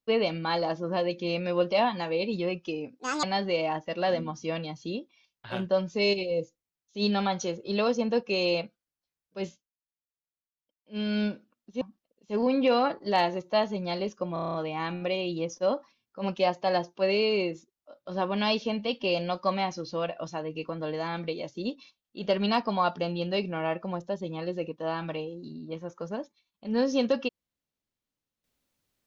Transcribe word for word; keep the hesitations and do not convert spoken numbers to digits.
Estuve de malas, o sea, de que me volteaban a ver y yo de que ganas de hacerla de emoción y así. Ajá. Entonces, sí, no manches. Y luego siento que, pues, mm, sí, según yo, las estas señales como de hambre y eso, como que hasta las puedes, o sea, bueno, hay gente que no come a sus horas, o sea, de que cuando le da hambre y así, y termina como aprendiendo a ignorar como estas señales de que te da hambre y esas cosas. Entonces siento que